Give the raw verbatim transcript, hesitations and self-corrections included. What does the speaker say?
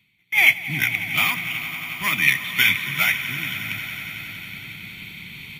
Never stop for the expensive actors.